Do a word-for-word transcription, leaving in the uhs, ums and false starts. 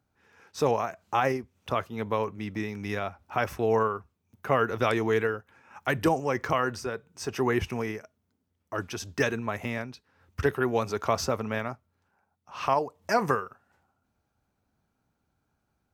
So I, I talking about me being the uh, high floor card evaluator, I don't like cards that situationally are just dead in my hand, particularly ones that cost seven mana. However,